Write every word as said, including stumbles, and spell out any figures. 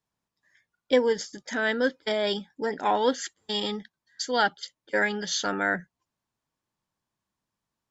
It was the time of day when all of Spain slept during the summer.